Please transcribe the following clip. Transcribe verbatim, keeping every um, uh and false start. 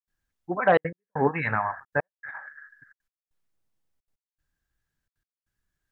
Scuba diving हो रही है ना वहाँ पे?